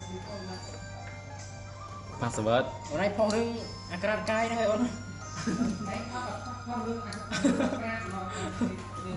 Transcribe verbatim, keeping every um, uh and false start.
password đây phong lưng akrat cay đây ôn